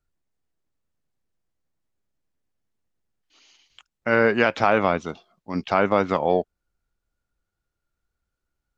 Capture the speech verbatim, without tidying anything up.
Äh, ja, teilweise. Und teilweise auch,